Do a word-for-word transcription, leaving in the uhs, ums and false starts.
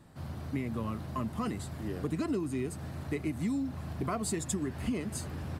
men go unpunished. Yeah. But the good news is that if you, the Bible says to repent